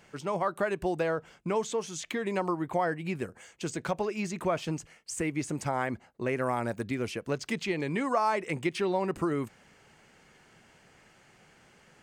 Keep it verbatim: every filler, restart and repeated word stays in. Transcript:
There's no hard credit pull there. No social security number required either. Just a couple of easy questions. Save you some time later on at the dealership. Let's get you in a new ride and get your loan approved.